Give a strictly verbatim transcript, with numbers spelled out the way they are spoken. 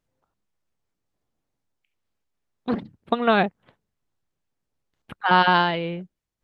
Ponlo. Ay.